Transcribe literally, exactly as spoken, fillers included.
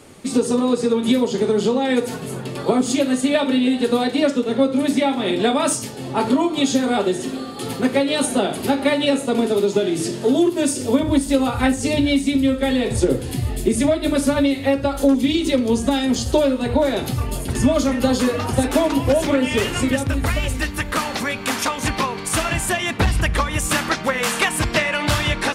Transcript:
Собралось, я думаю, девушек, которые желают вообще на себя примерить эту одежду. Так вот, друзья мои, для вас огромнейшая радость. Наконец-то, наконец-то мы этого дождались. Лурдес выпустила осенне-зимнюю коллекцию. И сегодня мы с вами это увидим, узнаем, что это такое. Сможем даже в таком образе себя представить.